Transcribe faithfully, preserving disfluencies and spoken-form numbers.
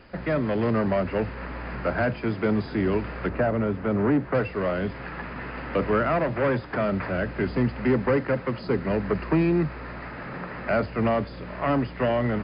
Back in the lunar module, the hatch has been sealed, the cabin has been repressurized, but we're out of voice contact. There seems to be a breakup of signal between astronauts Armstrong and